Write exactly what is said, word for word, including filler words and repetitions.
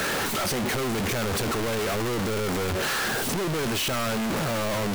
I think COVID kind of took away a little bit of the, a little bit of the shine uh, on